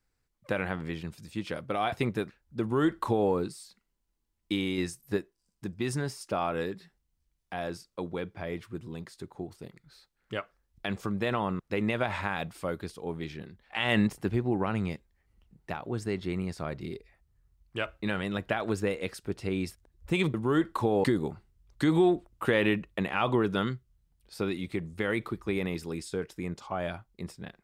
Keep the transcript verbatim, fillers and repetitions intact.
they don't have a vision for the future. But I think that the root cause is that the business started as a web page with links to cool things. Yep. And from then on, they never had focus or vision. And the people running it, that was their genius idea. Yep. You know what I mean? Like that was their expertise. Think of the root cause. Google. Google created an algorithm so that you could very quickly and easily search the entire internet.